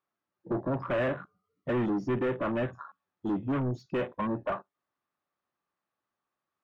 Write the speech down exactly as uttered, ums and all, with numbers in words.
Au contraire, elle les aidait à mettre les vieux mousquets en état.